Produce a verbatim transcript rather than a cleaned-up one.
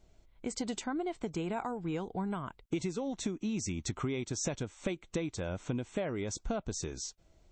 is to determine if the data are real or not. It is all too easy to create a set of fake data for nefarious purposes.